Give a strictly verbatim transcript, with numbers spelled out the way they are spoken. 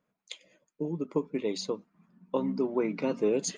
All the populace of on the way gathered.